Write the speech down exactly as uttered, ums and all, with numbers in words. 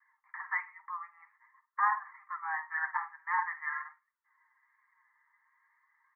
because I do believe, as a supervisor, as a manager,